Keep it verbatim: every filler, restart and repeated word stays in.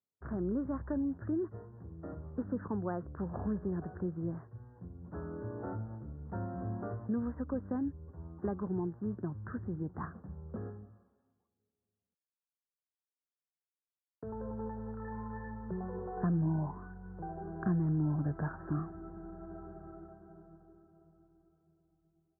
crème légère comme une plume, effet framboise pour rougir de plaisir. Nouveau Choco Sun, la gourmandise dans tous ses états. Amour, un amour de parfum.